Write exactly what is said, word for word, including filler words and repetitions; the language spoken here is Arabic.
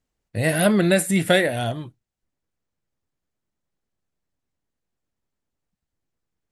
ايه يا عم، الناس دي فايقة يا عم.